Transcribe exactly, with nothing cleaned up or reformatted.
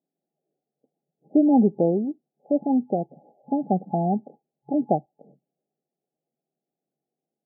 Chemin de Paye, soixante-quatre cinq cent trente, Contact.